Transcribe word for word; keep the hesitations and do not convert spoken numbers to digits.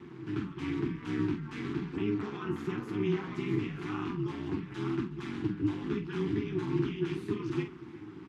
Прикован сердцем я тебе равно, но быть любимым мне не суждено.